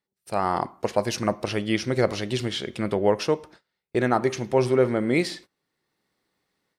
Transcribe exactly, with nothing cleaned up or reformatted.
θα προσπαθήσουμε να προσεγγίσουμε και θα προσεγγίσουμε σε εκείνο το workshop, είναι να δείξουμε πώς δουλεύουμε εμείς